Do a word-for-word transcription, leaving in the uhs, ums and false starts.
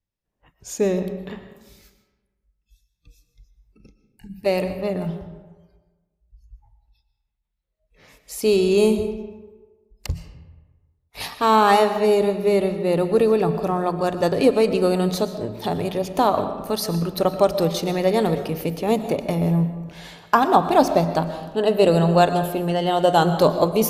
Sì, vero, è vero. Sì? Ah, è vero, è vero, è vero, pure quello ancora non l'ho guardato. Io poi dico che non so, cioè, in realtà forse ho un brutto rapporto col cinema italiano perché effettivamente è... non- Ah no, però aspetta, non è vero che non guardo un film italiano da tanto, ho visto